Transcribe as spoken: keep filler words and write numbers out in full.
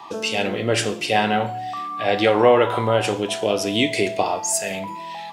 the piano, image of the piano, uh, the Aurora commercial, which was a U K pub, saying